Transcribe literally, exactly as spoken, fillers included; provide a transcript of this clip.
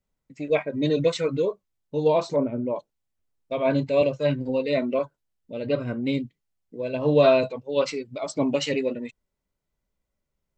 في واحد من البشر دول هو اصلا عملاق. طبعا انت ولا فاهم هو ليه عملاق، ولا جابها منين، ولا هو طب هو شيء اصلا بشري ولا مش.